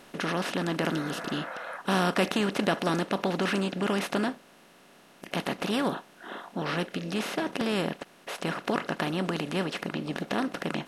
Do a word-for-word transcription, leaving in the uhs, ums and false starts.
Джослин обернулась к ней. «А какие у тебя планы по поводу женитьбы Ройстона?» «Это трио уже пятьдесят лет, с тех пор, как они были девочками-дебютантками,